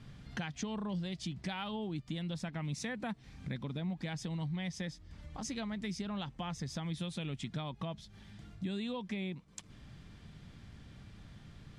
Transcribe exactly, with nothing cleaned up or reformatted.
Cachorros de Chicago vistiendo esa camiseta. Recordemos que hace unos meses básicamente hicieron las paces Sammy Sosa y los Chicago Cubs. Yo digo que